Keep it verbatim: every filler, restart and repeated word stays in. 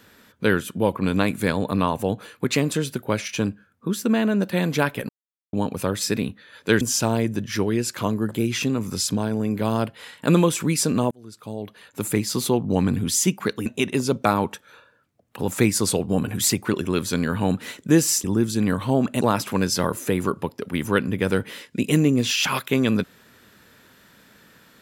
There's Welcome to Night Vale, a novel, which answers the question, who's the man in the tan jacket we want with our city? There's Inside the Joyous Congregation of the Smiling God, and the most recent novel is called The Faceless Old Woman Who Secretly... It is about... Well, a faceless old woman who secretly lives in your home. This lives in your home, and the last one is our favorite book that we've written together. The ending is shocking, and the